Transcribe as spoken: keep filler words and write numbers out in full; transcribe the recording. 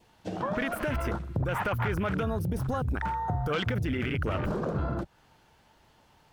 Представьте, доставка из Макдональдс бесплатна. Только в Delivery Club.